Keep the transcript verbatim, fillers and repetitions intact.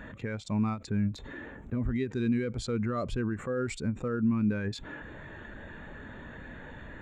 podcast on iTunes. Don't forget that a new episode drops every first and third Mondays.